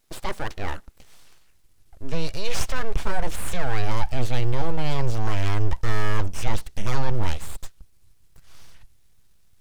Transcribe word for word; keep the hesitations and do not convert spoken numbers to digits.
stuff like that. The eastern part of Syria is a no-man's land of just hell and waste.